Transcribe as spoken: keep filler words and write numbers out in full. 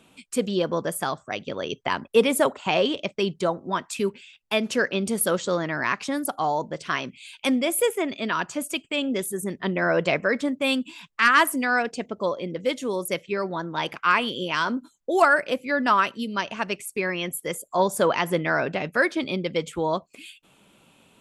to be able to self-regulate them. It is okay if they don't want to enter into social interactions all the time. And this isn't an autistic thing. This isn't a neurodivergent thing. As neurotypical individuals, if you're one like I am, or if you're not, you might have experienced this also as a neurodivergent individual.